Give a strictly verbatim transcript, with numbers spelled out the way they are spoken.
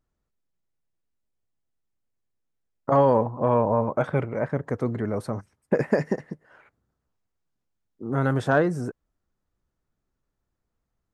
اه اه اه اخر اخر كاتيجوري لو سمحت. انا مش عايز.